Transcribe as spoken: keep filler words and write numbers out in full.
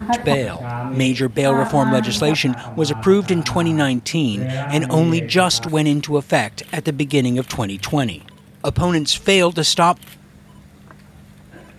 Bail. Major bail reform legislation was approved in twenty nineteen and only just went into effect at the beginning of twenty twenty. Opponents failed to stop